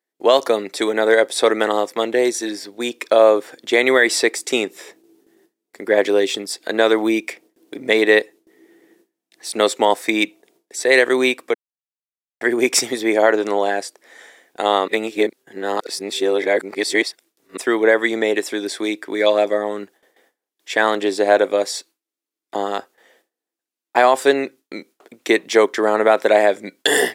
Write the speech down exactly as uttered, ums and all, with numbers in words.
Welcome to another episode of Mental Health Mondays. It is the week of January sixteenth. Congratulations. Another week. We made it. It's no small feat. I say it every week, but every week seems to be harder than the last. Um, through whatever you made it through this week, we all have our own challenges ahead of us. Uh, I often get joked around about that I have